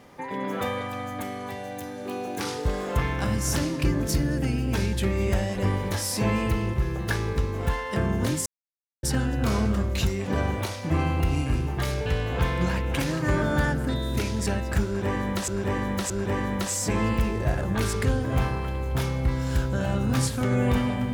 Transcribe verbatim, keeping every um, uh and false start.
I sank into the Adriatic Sea and wasted time on a killer me. Black and I laughed at things I couldn't, couldn't, couldn't see. I was good, I was free.